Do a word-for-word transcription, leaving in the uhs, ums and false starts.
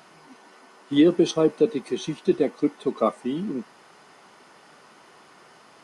Hier beschreibt er die Geschichte der Kryptographie im